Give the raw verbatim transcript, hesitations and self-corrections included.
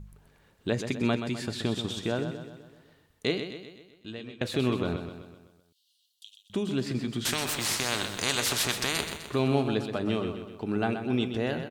la stigmatisation sociale et l'immigration urbaine. Toutes les institutions officielles et la société promouvent l'espagnol comme langue unitaire